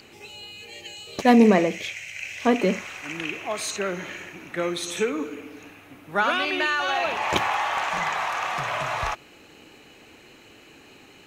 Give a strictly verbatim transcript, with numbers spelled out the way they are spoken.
Rami Malek. Hadi. And the Oscar goes to Rami Malek.